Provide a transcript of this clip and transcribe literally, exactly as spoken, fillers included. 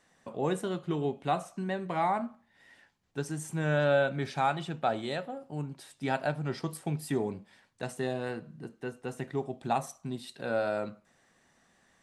äußere Chloroplastenmembran. Das ist eine mechanische Barriere und die hat einfach eine Schutzfunktion, dass der, dass, dass der Chloroplast nicht äh,